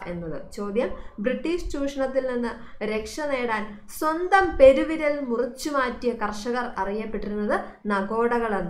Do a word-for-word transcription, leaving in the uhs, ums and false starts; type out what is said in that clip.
എന്നത്. ചോദ്യം: ബ്രിട്ടീഷ് ചൂഷണത്തിൽ നിന്ന് രക്ഷ നേടാൻ സ്വന്തം പെരുവിരൽ മുറിച്ചു മാറ്റിയ കർഷകർ അറിയപ്പെട്ടിരുന്നത് നഗോഡകൾ എന്നാണ്.